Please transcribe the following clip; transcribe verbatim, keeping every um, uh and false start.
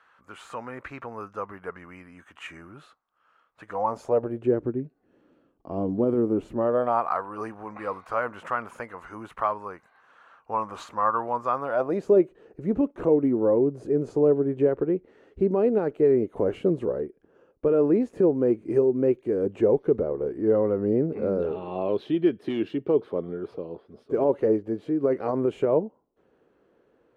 There's so many people in the W W E that you could choose to go on Celebrity Jeopardy. Um, whether they're smart or not, I really wouldn't be able to tell you. I'm just trying to think of who's probably one of the smarter ones on there. At least, like, if you put Cody Rhodes in Celebrity Jeopardy, he might not get any questions right, but at least he'll make he'll make a joke about it. You know what I mean? Uh, no, she did too. She pokes fun at herself and stuff. Okay, did she, like, on the show?